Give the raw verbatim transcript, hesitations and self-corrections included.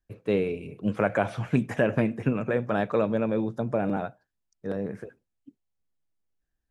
Este, un fracaso literalmente. No, las empanadas colombianas no me gustan para nada.